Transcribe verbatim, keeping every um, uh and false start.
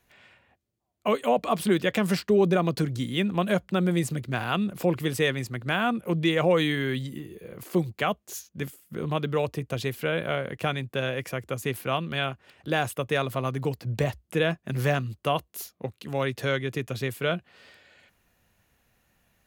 Ja, absolut. Jag kan förstå dramaturgin. Man öppnar med Vince McMahon. Folk vill se Vince McMahon och det har ju funkat. De hade bra tittarsiffror. Jag kan inte exakta siffran, men jag läste att det i alla fall hade gått bättre än väntat och varit högre tittarsiffror.